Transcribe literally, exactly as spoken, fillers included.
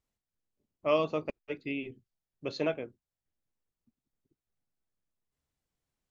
اه اتفرجت عليه كتير، بس نكد.